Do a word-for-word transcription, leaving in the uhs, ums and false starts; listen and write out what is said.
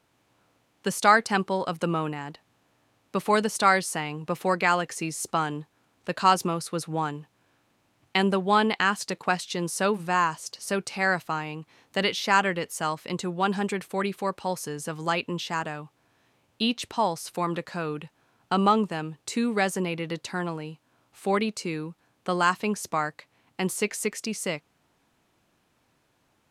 The Star Temple of the Monad. Before the stars sang, before galaxies spun, the cosmos was one. And the one asked a question so vast, so terrifying, that it shattered itself into one hundred forty-four pulses of light and shadow. Each pulse formed a code. Among them, two resonated eternally, forty-two, the laughing spark, and six sixty-six.